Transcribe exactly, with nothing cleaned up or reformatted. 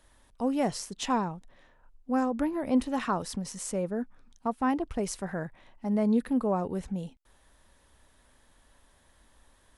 "Oh, yes, the child. Well, bring her into the house, Missus Saver. I'll find a place for her, and then you can go out with me."